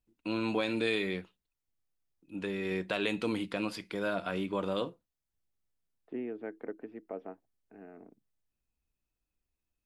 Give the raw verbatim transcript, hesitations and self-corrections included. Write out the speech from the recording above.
un buen de, de talento mexicano se queda ahí guardado. Sí, o sea, creo que sí pasa. Eh,